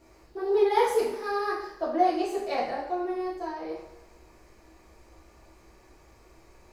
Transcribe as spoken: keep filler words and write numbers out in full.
มันมีเลขสิบห้ากับเลขยี่สิบเอ็ดแล้วก็ไม่แน่ใจ